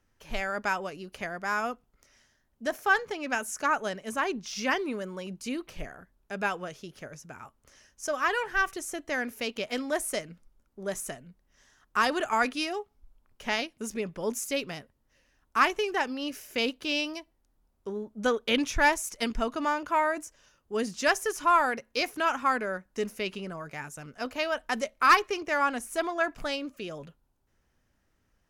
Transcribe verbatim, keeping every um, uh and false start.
care about what you care about. The fun thing about Scotland is I genuinely do care about what he cares about. So I don't have to sit there and fake it. And listen, listen, I would argue, okay, this would be a bold statement. I think that me faking the interest in Pokemon cards was just as hard, if not harder, than faking an orgasm. Okay, what I think they're on a similar playing field.